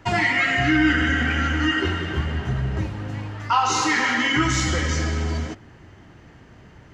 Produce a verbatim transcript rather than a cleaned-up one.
I'll see you, space.